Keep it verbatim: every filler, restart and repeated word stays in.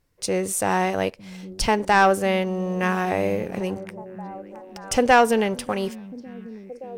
which is uh, like ten thousand, uh, I think ten thousand twenty